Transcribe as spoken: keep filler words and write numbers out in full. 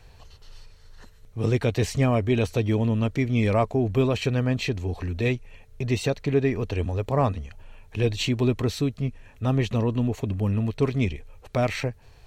Велика тиснява біля стадіону на півдні Іраку вбила щонайменше двох людей, і десятки людей отримали поранення. Глядачі були присутні на міжнародному футбольному турнірі. Вперше